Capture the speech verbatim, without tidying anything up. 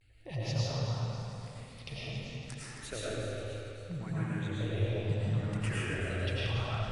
And so on. Okay. So, why not use a video and then return it to pod?